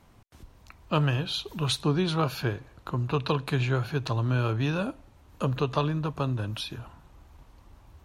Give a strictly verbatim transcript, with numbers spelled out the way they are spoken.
A més, l'estudi es va fer, com tot el que jo he fet a la meva vida, amb total independència.